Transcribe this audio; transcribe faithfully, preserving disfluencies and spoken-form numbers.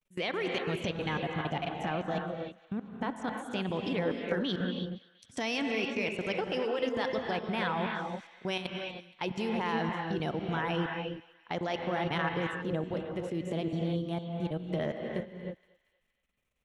everything was taken out of my diet. So I was like, mm, that's not sustainable either for me. So I am very curious. It's like, okay, well, what does that look like now when I do have, you know, my, I like where I'm at with, you know, what the foods that I'm eating and, you know, the, the